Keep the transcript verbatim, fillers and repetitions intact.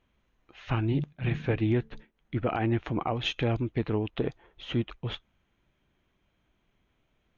Fanny referiert über eine vom Aussterben bedrohte Südostasiatische